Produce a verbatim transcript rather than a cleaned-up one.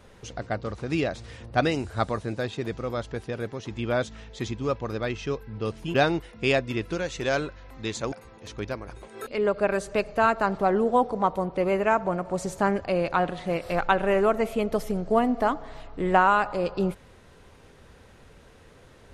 a catorce días. Tamén a porcentaxe de probas P C R positivas se sitúa por debaixo do cinco e a directora xeral de Saúde. Escoitámola. En lo que respecta tanto a Lugo como a Pontevedra, bueno, pues están eh, al, eh, alrededor de ciento cincuenta la eh,